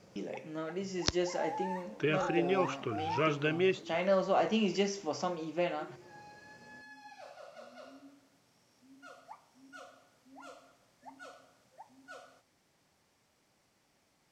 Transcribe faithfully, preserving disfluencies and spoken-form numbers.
No, this is just, I think. Ты охренел, что ли? Жажда мести? China also, I think it's just for some event, ah.